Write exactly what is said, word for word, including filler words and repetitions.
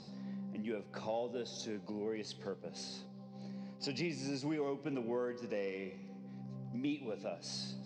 and you have called us to a glorious purpose. So Jesus, as we open the word today, meet with us.